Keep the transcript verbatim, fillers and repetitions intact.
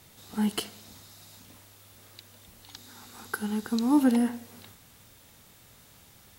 Like, I'm not gonna come over there.